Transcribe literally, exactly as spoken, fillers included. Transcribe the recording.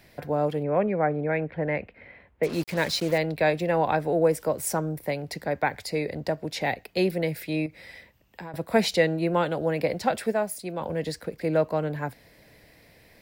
world and you're on your own in your own clinic, that you can actually then go, do you know what, I've always got something to go back to and double check. Even if you have a question, you might not want to get in touch with us, you might want to just quickly log on and have